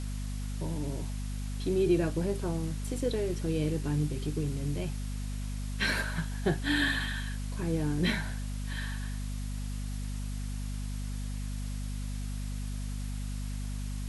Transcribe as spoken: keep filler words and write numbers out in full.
어, 비밀이라고 해서 치즈를 저희 애를 많이 먹이고 있는데 과연